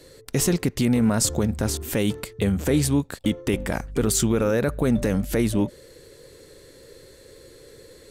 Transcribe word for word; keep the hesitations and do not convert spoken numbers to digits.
Es el que tiene más cuentas fake en Facebook y Teca, pero su verdadera cuenta en Facebook